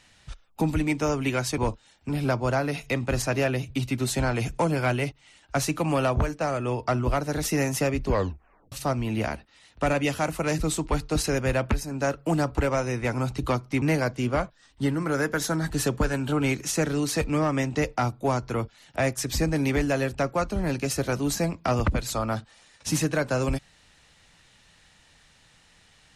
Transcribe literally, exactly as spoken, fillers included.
cumplimiento de obligaciones laborales, empresariales, institucionales o legales, así como la vuelta al lugar de residencia habitual familiar. Para viajar fuera de estos supuestos se deberá presentar una prueba de diagnóstico activo negativa y el número de personas que se pueden reunir se reduce nuevamente a cuatro, a excepción del nivel de alerta cuatro en el que se reducen a dos personas. Si se trata de un